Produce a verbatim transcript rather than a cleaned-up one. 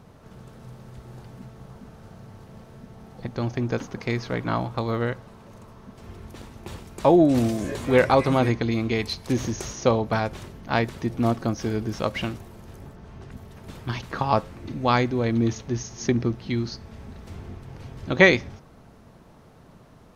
I don't think that's the case right now, however. Oh, we're automatically engaged. This is so bad. I did not consider this option. My god, why do I miss these simple cues? Okay.